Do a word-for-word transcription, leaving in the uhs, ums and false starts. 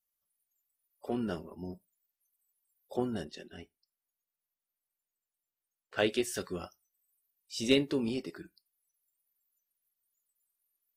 困難はもう困難じゃない。解決策は自然と見えてくる。